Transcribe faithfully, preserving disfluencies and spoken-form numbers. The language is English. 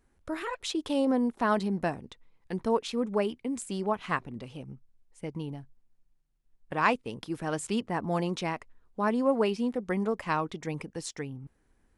"Perhaps she came and found him burnt, and thought she would wait and see what happened to him," said Nina. "But I think you fell asleep that morning, Jack, while you were waiting for Brindle Cow to drink at the stream."